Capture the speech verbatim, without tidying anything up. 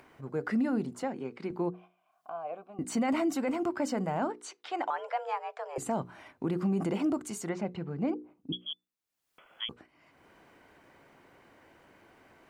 보고요. 금요일이죠. 예, 그리고 아, 여러분 지난 한 주간 행복하셨나요? 치킨 언급량을 통해서 우리 국민들의 행복 지수를 살펴보는